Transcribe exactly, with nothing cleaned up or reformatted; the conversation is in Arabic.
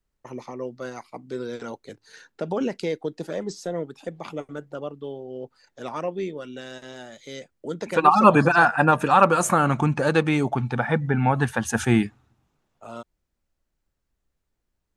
احلى حاله وبقى حبيت غيرها وكده. طب بقول لك ايه، كنت في ايام الثانوي بتحب احلى ماده برضو العربي ولا ايه؟ وانت في كان نفسك العربي تخصص؟ بقى، انا في العربي اصلا انا كنت ادبي وكنت بحب المواد الفلسفيه.